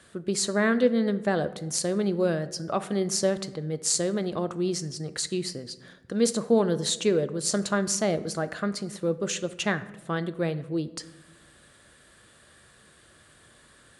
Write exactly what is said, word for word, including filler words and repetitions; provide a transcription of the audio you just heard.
would be surrounded and enveloped in so many words, and often inserted amid so many odd reasons and excuses, that Mister Horner, the steward, would sometimes say it was like hunting through a bushel of chaff to find a grain of wheat.